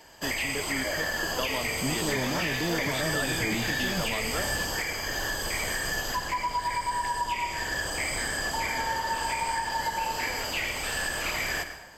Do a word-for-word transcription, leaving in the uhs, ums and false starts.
içinde uyku daha mantıklı geliyor bana. Ama şimdi Ali böyle istediği zaman da